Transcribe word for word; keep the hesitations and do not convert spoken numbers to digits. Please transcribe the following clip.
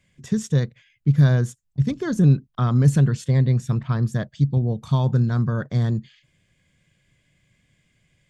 statistic because I think there's a uh, misunderstanding sometimes that people will call the number and